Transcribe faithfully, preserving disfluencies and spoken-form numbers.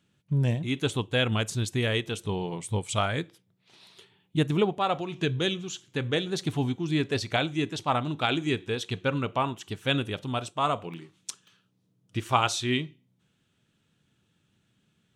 Ναι. Είτε στο τέρμα, είτε στην εστία, είτε στο, στο offside. Γιατί βλέπω πάρα πολλοί τεμπέληδες και φοβικούς διαιτητές. Οι καλοί διαιτητές παραμένουν καλοί διαιτητές και παίρνουν πάνω τους και φαίνεται, γι' αυτό μου αρέσει πάρα πολύ τη φάση.